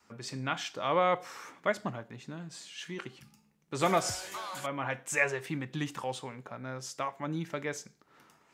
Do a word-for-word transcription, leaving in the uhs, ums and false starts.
ein bisschen nascht, aber pff, weiß man halt nicht, ne? Ist schwierig. Besonders, weil man halt sehr, sehr viel mit Licht rausholen kann, ne? Das darf man nie vergessen.